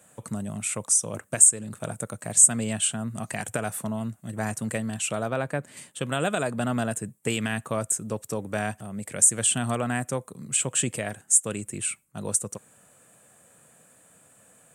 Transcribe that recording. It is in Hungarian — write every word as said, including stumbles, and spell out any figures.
Nagyon sokszor beszélünk veletek, akár személyesen, akár telefonon, vagy váltunk egymással leveleket, és ebben a levelekben amellett, hogy témákat dobtok be, amikről szívesen hallanátok, sok siker sztorit is megosztotok.